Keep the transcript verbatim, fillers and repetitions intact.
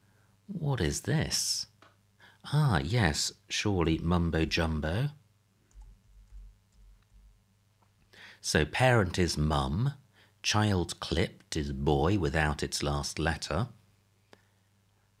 What is this? Ah, yes, surely mumbo-jumbo. So parent is mum, child clipped is boy without its last letter.